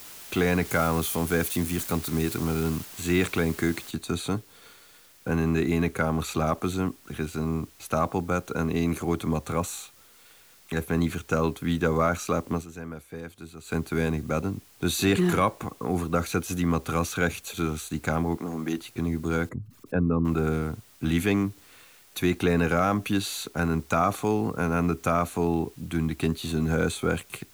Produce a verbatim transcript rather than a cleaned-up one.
kleine kamers van vijftien vierkante meter met een zeer klein keukentje tussen. En in de ene kamer slapen ze. Er is een stapelbed en één grote matras. Hij heeft mij niet verteld wie dat waar slaapt, maar ze zijn met vijf, dus dat zijn te weinig bedden. Dus zeer ja. krap. Overdag zetten ze die matras recht, zodat ze die kamer ook nog een beetje kunnen gebruiken. En dan de living. Twee kleine raampjes en een tafel. En aan de tafel doen de kindjes hun huiswerk.